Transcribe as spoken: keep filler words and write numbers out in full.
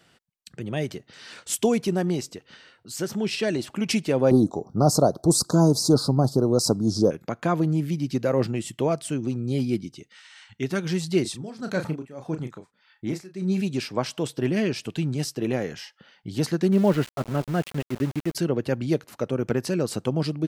Понимаете? Стойте на месте. Засмущались, включите аварийку. Насрать. Пускай все шумахеры вас объезжают. Пока вы не видите дорожную ситуацию, вы не едете. И также здесь. Можно как-нибудь у охотников? Если ты не видишь, во что стреляешь, то ты не стреляешь. Если ты не можешь однозначно идентифицировать объект, в который прицелился, то, может быть,